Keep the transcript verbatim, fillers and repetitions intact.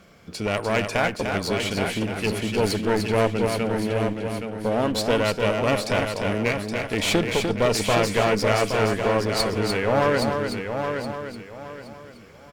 to that right tackle position if he if he does a great job in filling in for Armstead at that left tackle. I mean, they should put the best five guys out there regardless of who they are. And